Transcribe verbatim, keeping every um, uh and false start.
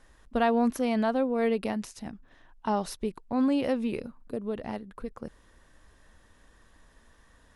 But I won't say another word against him. I'll speak only of you," Goodwood added quickly.